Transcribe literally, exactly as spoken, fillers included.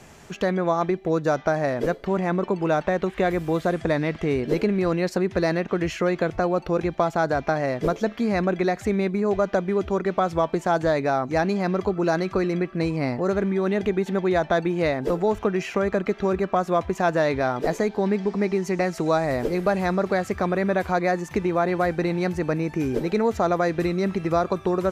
उस टाइम में वहाँ भी पहुंच जाता है। जब थोर हैमर को बुलाता है तो उसके आगे बहुत सारे प्लेनेट थे, लेकिन म्योनियर सभी प्लेनेट को डिस्ट्रॉय करता हुआ थोर के पास आ जाता है। मतलब कि हैमर गैलेक्सी में भी होगा तब भी वो थोर के पास वापस आ जाएगा, यानी हैमर को बुलाने की कोई लिमिट नहीं है। और अगर म्योनियर के बीच में कोई आता भी है तो वो उसको डिस्ट्रॉय करके थोर के पास वापस आ जाएगा। ऐसा ही कॉमिक बुक में एक इंसिडेंस हुआ है। एक बार हैमर को ऐसे कमरे में रखा गया जिसकी दीवारें वाइब्रेनियम से बनी थी, लेकिन वो साला वाइब्रेनियम की दीवार को तोड़कर